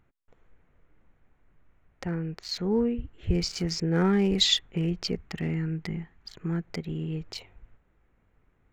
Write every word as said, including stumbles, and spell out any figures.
Танцуй, если знаешь эти тренды. Смотреть.